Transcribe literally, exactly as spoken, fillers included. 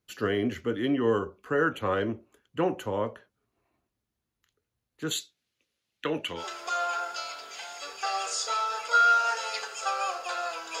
strange, but in your prayer time, don't talk. Just don't talk.